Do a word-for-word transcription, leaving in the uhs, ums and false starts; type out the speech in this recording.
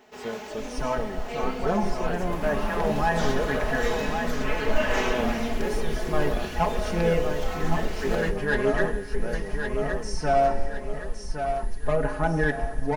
So, so it's telling you. Well, so I don't uh, show my refrigerator. This is my help shade refrigerator. It's uh, it's uh, about one hundred.